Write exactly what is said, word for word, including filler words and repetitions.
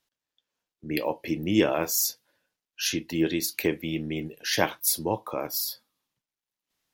Mi opinias, ŝi diris, ke vi min ŝercmokas.